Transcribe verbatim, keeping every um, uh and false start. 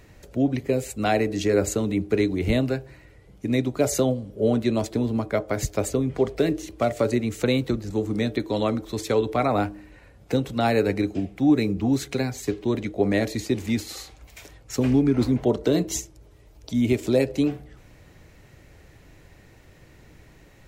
públicas, na área de geração de emprego e renda e na educação, onde nós temos uma capacitação importante para fazer em frente ao desenvolvimento econômico e social do Paraná, tanto na área da agricultura, indústria, setor de comércio e serviços. São números importantes que refletem